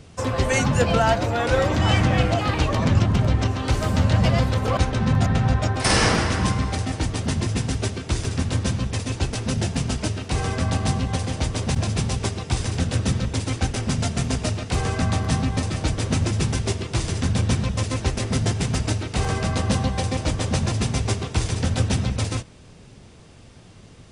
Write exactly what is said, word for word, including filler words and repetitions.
Paint the black widow.